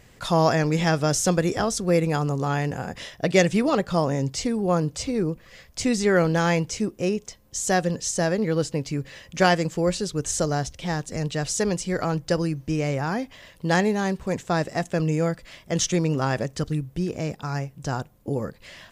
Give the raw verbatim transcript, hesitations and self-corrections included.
call, and we have uh, somebody else waiting on the line. Uh, again, if you want to call in, two one two, two zero nine, two eight seven seven. You're listening to Driving Forces with Celeste Katz and Jeff Simmons here on W B A I ninety-nine point five F M New York and streaming live at W B A I dot org.